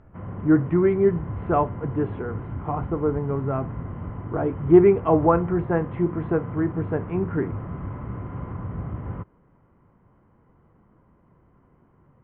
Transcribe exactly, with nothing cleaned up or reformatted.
you're doing yourself a disservice. Cost of living goes up, right? Giving a one percent, two percent, three percent increase